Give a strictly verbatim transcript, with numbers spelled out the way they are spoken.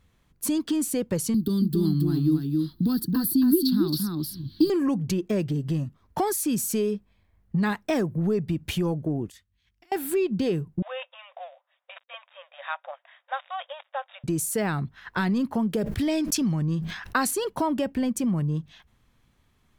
thinking say person don do am wayo, but as he reach house, he look the egg again. Come see say na egg wey be pure gold. Every day wey him go, the same thing dey happen. Na so he start to dey sell am, and he come get plenty money. As he come get plenty money,